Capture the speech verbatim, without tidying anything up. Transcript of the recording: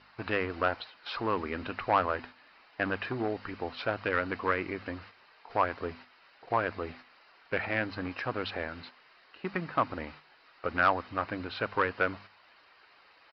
The day lapsed slowly into twilight, and the two old people sat there in the gray evening, quietly, quietly, their hands in each other's hands, keeping company, but now with nothing to separate them.